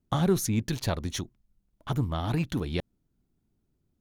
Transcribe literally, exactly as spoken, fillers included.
ആരോ സീറ്റിൽ ഛർദ്ദിച്ചു. അത് നാറീട്ടു വയ്യ.